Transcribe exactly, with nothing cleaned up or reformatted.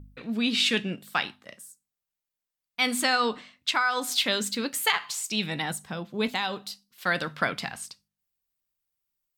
we shouldn't fight this. And so Charles chose to accept Stephen as Pope without further protest.